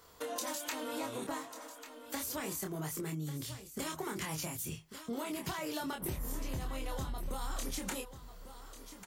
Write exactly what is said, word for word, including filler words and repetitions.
That's why someone was maningi. Deka kuma nkala chati. Mwene paila mabit. Mwene wa maba. Which a bit.